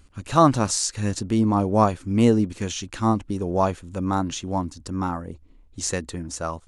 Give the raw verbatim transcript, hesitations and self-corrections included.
I can't ask her to be my wife merely because she can't be the wife of the man she wanted to marry, he said to himself.